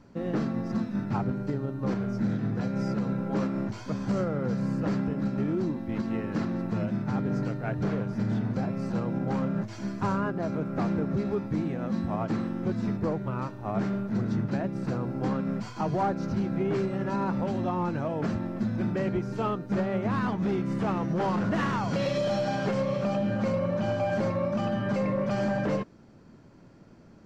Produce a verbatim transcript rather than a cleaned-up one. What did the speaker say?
I've been feeling lonely since you met someone. For her, something new begins. But I've been stuck right here since she met someone. I never thought that we would be apart, but she broke my heart when she met someone. I watch T V and I hold on hope that maybe someday I'll meet someone. Now!